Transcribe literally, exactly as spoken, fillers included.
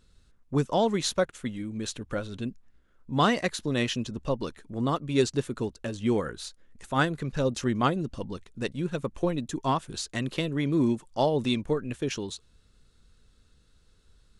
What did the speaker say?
With all respect for you, Mister President, my explanation to the public will not be as difficult as yours if I am compelled to remind the public that you have appointed to office and can remove all the important officials